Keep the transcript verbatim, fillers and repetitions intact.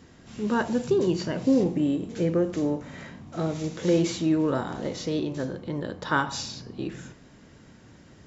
but the thing is like who will be able to uh replace you lah let's say in the in the task if